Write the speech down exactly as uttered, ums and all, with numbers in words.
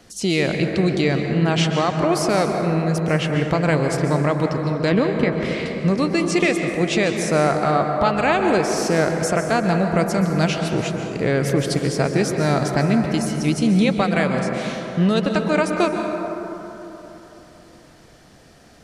Все итоги нашего опроса. Мы спрашивали, понравилось ли вам работать на удаленке. Но тут интересно, получается, понравилось сорок один процент наших слушателей. Соответственно, остальным пятьдесят девять не понравилось. Но это такой расклад.